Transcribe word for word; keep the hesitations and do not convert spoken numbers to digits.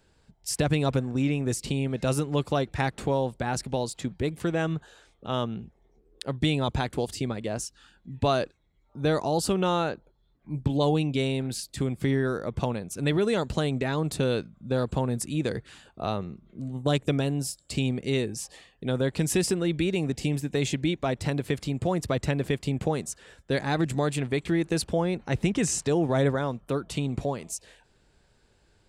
stepping up and leading this team. It doesn't look like Pac twelve basketball is too big for them, um, or being a Pac twelve team, I guess. But they're also not blowing games to inferior opponents, and they really aren't playing down to their opponents either, um, like the men's team is. You know, they're consistently beating the teams that they should beat by ten to fifteen points, by ten to fifteen points. Their average margin of victory at this point, I think, is still right around thirteen points.